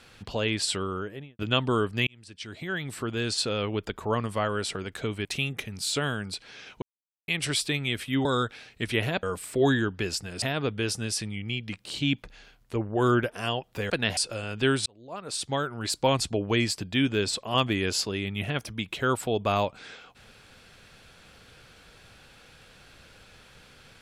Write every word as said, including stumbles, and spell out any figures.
place or any of the number of names that you're hearing for this uh, with the coronavirus or the COVID nineteen concerns. Interesting if you are, if you have for your business, have a business and you need to keep the word out there. Uh, there's a lot of smart and responsible ways to do this, obviously, and you have to be careful about